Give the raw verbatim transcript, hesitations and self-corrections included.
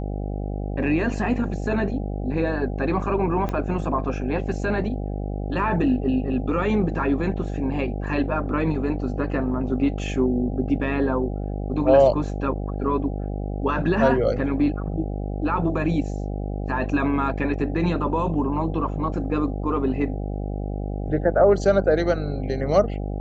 الريال ساعتها في السنه دي اللي هي تقريبا خرجوا من روما في ألفين وسبعتاشر، الريال في السنه دي لعب ال ال البرايم بتاع يوفنتوس في النهائي. تخيل بقى برايم يوفنتوس ده كان مانزوكيتش وديبالا ودوغلاس اه كوستا وكوادرادو، وقبلها ايوه ايوه كانوا بيلعبوا لعبوا باريس ساعه لما كانت الدنيا ضباب ورونالدو راح ناطط جاب الكرة بالهيد. دي كانت اول سنه تقريبا لنيمار.